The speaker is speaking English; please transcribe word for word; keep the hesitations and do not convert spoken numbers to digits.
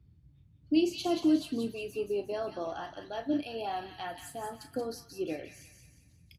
Please check which movies will be available at eleven A M at Santikos Theatres.